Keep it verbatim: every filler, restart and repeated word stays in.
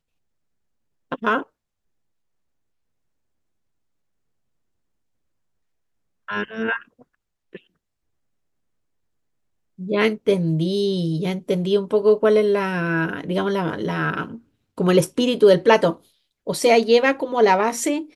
Ajá. Ah, ya entendí, ya entendí un poco cuál es la, digamos, la, la, como el espíritu del plato. O sea, lleva como la base.